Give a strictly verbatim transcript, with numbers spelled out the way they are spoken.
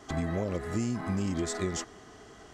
to be one of the neatest instruments.